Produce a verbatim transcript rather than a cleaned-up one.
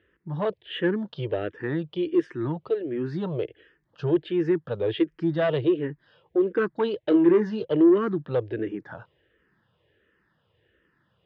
बहुत शर्म की बात है कि इस लोकल म्यूज़ियम में जो चीज़ें प्रदर्शित की जा रही हैं, उनका कोई अंग्रेज़ी अनुवाद उपलब्ध नहीं था।